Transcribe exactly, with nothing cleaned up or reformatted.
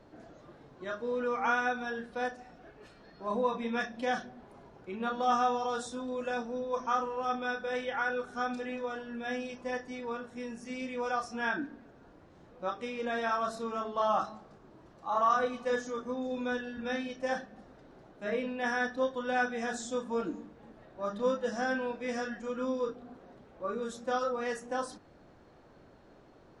يقول عام الفتح وهو بمكة: إن الله ورسوله حرم بيع الخمر والميتة والخنزير والأصنام. فقيل: يا رسول الله، أرأيت شحوم الميتة فإنها تطلى بها السفن وتدهن بها الجلود ويستصبح